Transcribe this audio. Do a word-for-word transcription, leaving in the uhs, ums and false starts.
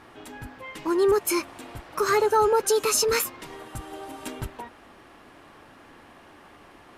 お荷物小春がお持ちいたします。